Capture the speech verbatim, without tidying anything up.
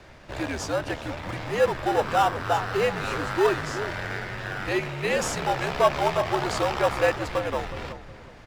O interessante é que o primeiro colocado da M X dois tem nesse momento a nona posição, que é o Fred Espanhol.